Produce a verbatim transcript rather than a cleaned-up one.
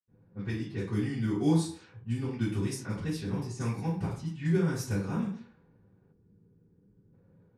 Un pays qui a connu une hausse du nombre de touristes impressionnante et c'est en grande partie dû à Instagram.